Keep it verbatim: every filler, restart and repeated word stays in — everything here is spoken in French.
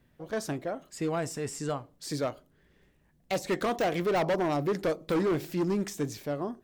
À peu près cinq heures? C'est, ouais, c'est six heures. six heures. Est-ce que quand t'es arrivé là-bas dans la ville, t'as, t'as eu un feeling que c'était différent?